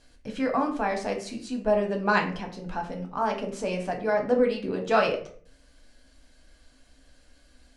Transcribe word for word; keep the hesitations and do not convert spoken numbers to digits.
If your own fireside suits you better than mine, Captain Puffin, all I can say is that you're at liberty to enjoy it.